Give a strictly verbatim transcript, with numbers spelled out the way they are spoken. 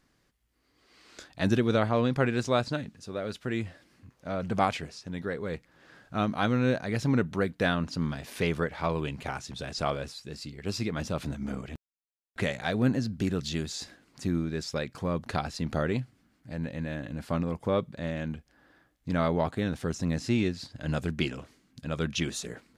Ended it with our Halloween party just last night. So that was pretty uh, debaucherous in a great way. Um, I'm gonna, I guess I'm gonna break down some of my favorite Halloween costumes I saw this this year, just to get myself in the mood. Okay, I went as Beetlejuice to this like club costume party, and in a, in a fun little club. And you know, I walk in, and the first thing I see is another Beetle, another juicer,